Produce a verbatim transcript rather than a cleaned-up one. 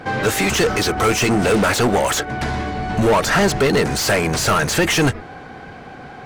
The future is approaching no matter what. What has been insane science fiction